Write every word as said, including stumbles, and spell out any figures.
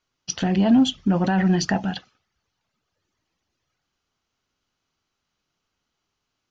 australianos lograron escapar.